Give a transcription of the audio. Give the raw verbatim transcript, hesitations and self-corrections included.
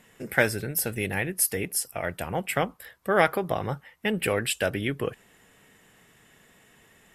Presidents of the United States are Donald Trump, Barack Obama, and George W. Bush.